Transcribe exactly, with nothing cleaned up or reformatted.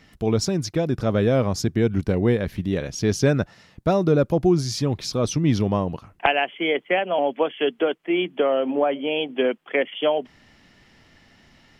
pour le syndicat des travailleurs en C P E de l'Outaouais affilié à la C S N, parle de la proposition qui sera soumise aux membres. À la C S N, on va se doter d'un moyen de pression.